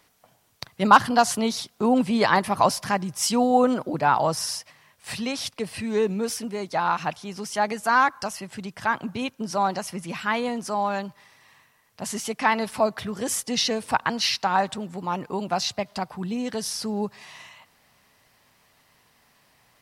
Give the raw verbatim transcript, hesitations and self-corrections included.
Wir machen das nicht irgendwie einfach aus Tradition oder aus Pflichtgefühl, müssen wir ja, hat Jesus ja gesagt, dass wir für die Kranken beten sollen, dass wir sie heilen sollen. Das ist hier keine folkloristische Veranstaltung, wo man irgendwas Spektakuläres zu